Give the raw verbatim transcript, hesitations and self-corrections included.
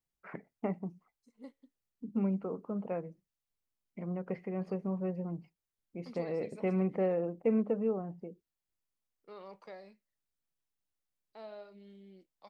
Muito pelo contrário. É melhor que as crianças não vejam isto. Isto Pois, é, tem exato. muita, tem muita violência. Ah, ok. Ahm,